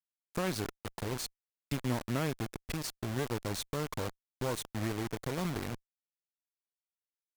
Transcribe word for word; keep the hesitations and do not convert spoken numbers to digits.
Fraser, of course, did not know that the peaceful river they spoke of was really the Columbian.